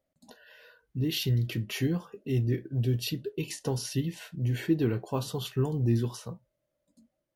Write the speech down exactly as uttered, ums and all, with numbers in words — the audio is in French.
L'échiniculture est de type extensif du fait de la croissance lente des oursins.